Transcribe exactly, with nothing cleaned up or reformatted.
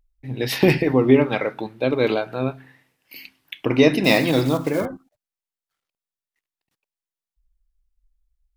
Les volvieron a repuntar de la nada. Porque ya tiene años, ¿no? Creo.